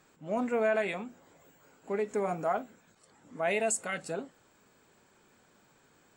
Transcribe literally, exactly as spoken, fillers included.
மூன்று வேளையும் குடித்து வந்தால் வைரஸ் காய்ச்சல்